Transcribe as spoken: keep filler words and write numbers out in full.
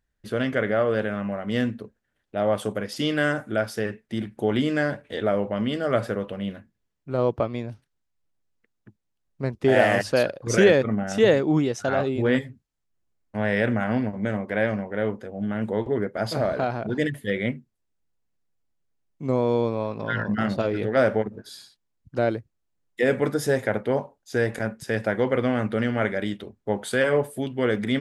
Son encargados del enamoramiento, la vasopresina, la acetilcolina, eh, la dopamina o la serotonina. La dopamina. Mentira, no Eso sé. es Sí es, correcto, sí hermano. es. Uy, esa la Ah, adivino. pues. No, eh, hermano, no, hombre, no creo, no creo. Usted es un mancoco, ¿qué pasa, vale? ¿Tú tienes fe, qué? No, no, no, Bueno, no, no hermano, te sabía. toca deportes. Dale. ¿Qué deporte se descartó, se, desca- se destacó, perdón, Antonio Margarito? Boxeo, fútbol, esgrima